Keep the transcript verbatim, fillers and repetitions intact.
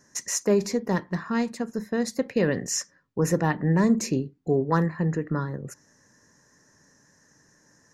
stated that the height of the first appearance was about ninety or one hundred miles.